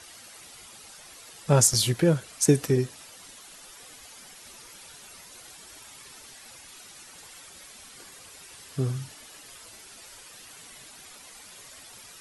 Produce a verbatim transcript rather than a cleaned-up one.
Ah, c'est super. C'était. Mhm.